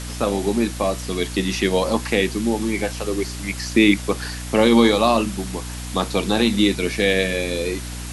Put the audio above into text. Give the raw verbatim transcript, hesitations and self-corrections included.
stavo come il pazzo perché dicevo ok, tu mi hai cacciato questi mixtape, però io voglio l'album, ma tornare indietro, cioè